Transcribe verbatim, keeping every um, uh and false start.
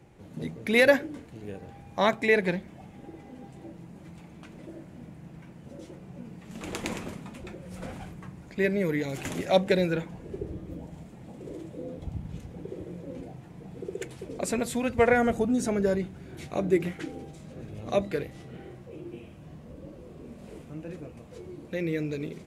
Clear है? आँख clear करें। क्लियर नहीं हो रही आँख, अब करें ज़रा। असल में सूरज पड़ रहा है, हमें खुद नहीं समझ आ रही। अब देखें, अब करें। नहीं नहीं अंदर नहीं।